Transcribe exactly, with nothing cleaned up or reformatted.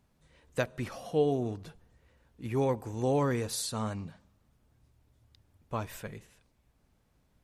that behold your glorious Son by faith.